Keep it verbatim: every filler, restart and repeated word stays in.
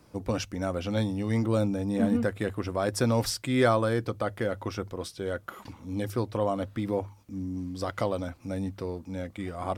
úplne špinavé, že není New England, není mm-hmm. ani taký akože vajcenovský, ale je to také akože proste jak nefiltrované pivo m, zakalené. Není to nejaký hard